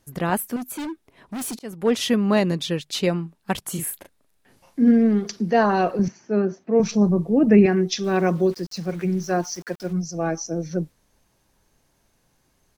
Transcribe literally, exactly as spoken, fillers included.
Здравствуйте. Вы сейчас больше менеджер, чем артист. Да, с, с прошлого года я начала работать в организации, которая называется The